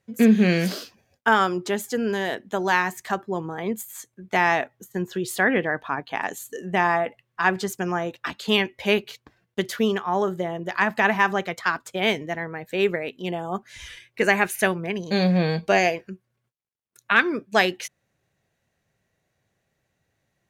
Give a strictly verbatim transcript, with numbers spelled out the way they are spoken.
Mm-hmm. Um, just in the, the last couple of months that since we started our podcast, that I've just been like, I can't pick between all of them. I've got to have like a top ten that are my favorite, you know, because I have so many. Mm-hmm. But I'm like